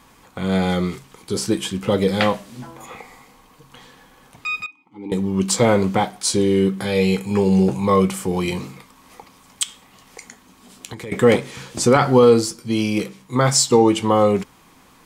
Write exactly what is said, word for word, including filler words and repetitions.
Um, just literally plug it out, and then it will return back to a normal mode for you. Okay, great. So that was the mass storage mode.